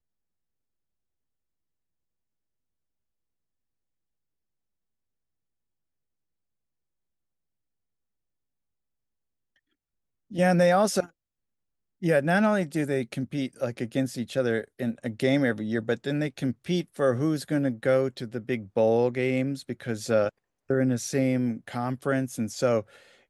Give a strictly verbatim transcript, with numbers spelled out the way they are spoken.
Yeah, and they also, yeah, not only do they compete like against each other in a game every year, but then they compete for who's going to go to the big bowl games because uh, they're in the same conference. And so